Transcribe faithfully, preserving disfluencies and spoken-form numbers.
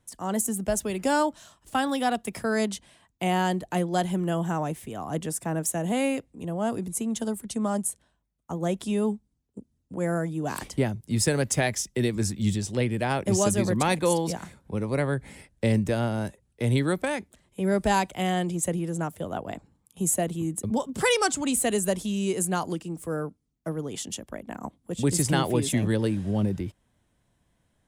Honest is the best way to go. I finally got up the courage and I let him know how I feel. I just kind of said, hey, you know what? We've been seeing each other for two months. I like you. Where are you at? Yeah. You sent him a text and it was, you just laid it out. It you was said, these are my text. goals, yeah. whatever, whatever. And, uh, and he wrote back. He wrote back and he said he does not feel that way. He said he's, well, pretty much what he said is that he is not looking for a relationship right now, which, which is, is not what you really wanted to.